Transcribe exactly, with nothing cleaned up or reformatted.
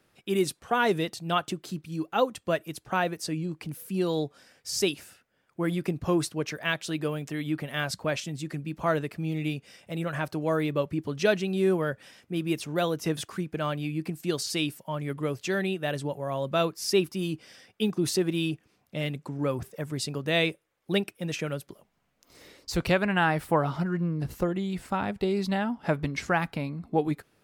It is private, not to keep you out, but it's private so you can feel safe, where you can post what you're actually going through. You can ask questions. You can be part of the community, and you don't have to worry about people judging you, or maybe it's relatives creeping on you. You can feel safe on your growth journey. That is what we're all about. Safety, inclusivity, and growth every single day. Link in the show notes below. So Kevin and I, for one hundred thirty-five days now, have been tracking what we